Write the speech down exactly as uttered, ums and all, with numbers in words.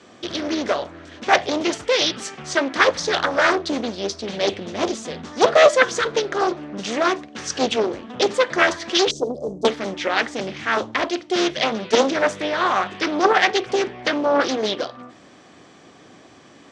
illegal. But in the States, some types are allowed to be used to make medicine. You guys have something called drug scheduling. It's a classification of different drugs and how addictive and dangerous they are. The more addictive, the more illegal.